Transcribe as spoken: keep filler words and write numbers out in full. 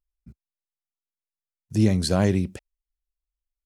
The anxiety